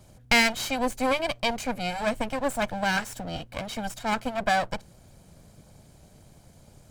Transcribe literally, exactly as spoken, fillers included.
And she was doing an interview, I think it was like last week, and she was talking about the